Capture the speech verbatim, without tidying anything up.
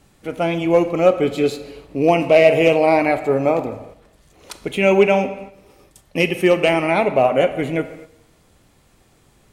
Everything you open up is just one bad headline after another. But you know, we don't need to feel down and out about that, because you know,